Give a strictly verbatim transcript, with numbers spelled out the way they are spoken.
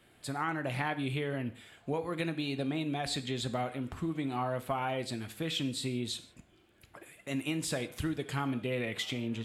It's an honor to have you here, and what we're going to be, the main message is about improving R F Is and efficiencies and insight through the Common Data Exchange.